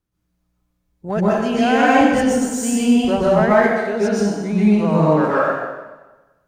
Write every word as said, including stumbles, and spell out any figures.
What, what the eye doesn't see, the heart doesn't grieve over.